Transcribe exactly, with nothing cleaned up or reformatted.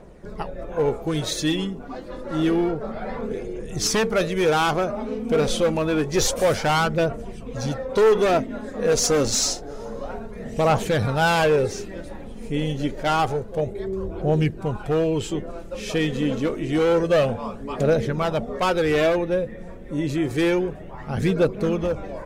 o conheci e o sempre admirava pela sua maneira despojada de todas essas parafernálias que indicavam um homem pomposo, cheio de, de, de ouro, não. Era chamada Padre Helder e viveu a vida toda